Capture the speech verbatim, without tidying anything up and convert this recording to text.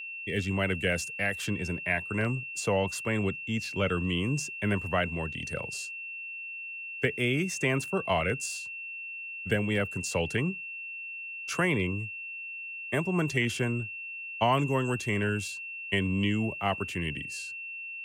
As you might have guessed, ACTION is an acronym, so I'll explain what each letter means and then provide more details. The A stands for audits, then we have consulting, training, implementation, ongoing retainers, and new opportunities.